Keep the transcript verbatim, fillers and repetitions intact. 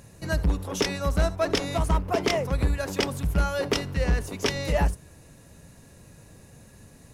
D'un coup tranché dans un panier, dans un panier. Strangulation, souffle arrêté, T S fixé.